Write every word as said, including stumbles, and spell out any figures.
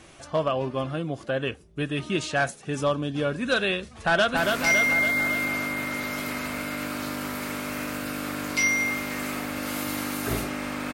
ها و ارگان‌های مختلف بدهی شصت هزار میلیاردی داره، طرف طرف طرف